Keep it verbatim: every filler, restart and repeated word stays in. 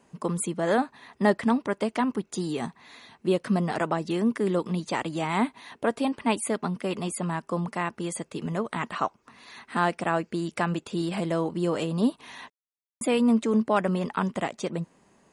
គុំស៊ីវិលនៅក្នុងប្រទេសកម្ពុជាវាគ្មិនរបស់យើងគឺលោកនីចរិយាប្រធានផ្នែកស៊ើបអង្កេតនៃសមាគមការពារសិទ្ធិមនុស្សអាតហុកហើយក្រោយពីកម្មវិធី Hello វី អូ เอ នេះផ្សេងនឹងជូនព័ត៌មានអន្តរជាតិ